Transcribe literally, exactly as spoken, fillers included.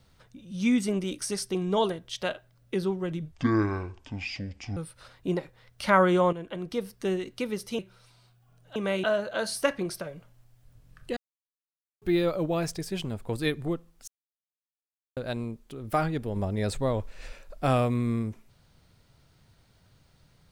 using the existing knowledge that is already there to sort of, you know, carry on and, and give the give his team a, a stepping stone. Yeah, it would be a, a wise decision, of course. It would, and valuable money as well. Um,